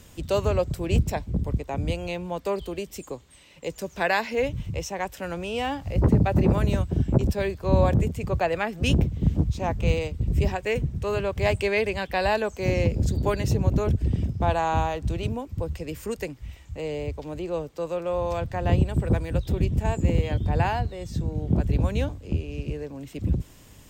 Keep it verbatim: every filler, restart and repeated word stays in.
y todos los turistas, porque también es motor turístico, estos parajes, esa gastronomía, este patrimonio histórico-artístico que además es Vic, o sea que fíjate todo lo que hay que ver en Alcalá, lo que supone ese motor para el turismo, pues que disfruten, eh, como digo, todos los alcalaínos, pero también los turistas de Alcalá, de su patrimonio y del municipio.